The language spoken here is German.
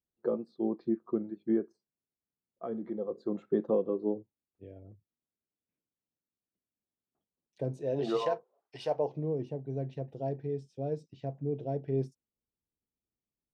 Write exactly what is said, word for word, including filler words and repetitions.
ganz so tiefgründig wie jetzt eine Generation später oder so. Ja. Ganz ehrlich, ja. ich habe ich hab auch nur, ich habe gesagt, ich habe drei P S zweis, ich habe nur drei P S